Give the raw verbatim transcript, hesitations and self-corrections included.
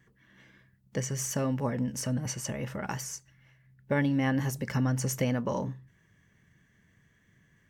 This is so important, so necessary for us. Burning Man has become unsustainable.